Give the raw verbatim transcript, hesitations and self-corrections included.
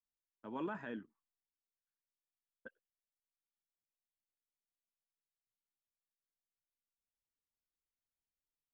طب والله حلو.